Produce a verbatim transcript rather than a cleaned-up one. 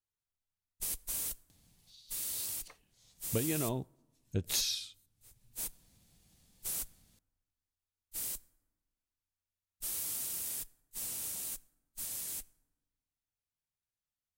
But, you know, it's